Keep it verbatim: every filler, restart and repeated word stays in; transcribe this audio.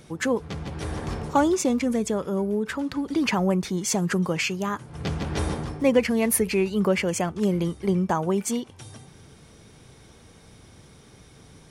无助。黄英贤正在就俄乌冲突立场问题向中国施压。内阁成员辞职，英国首相面临领导危机。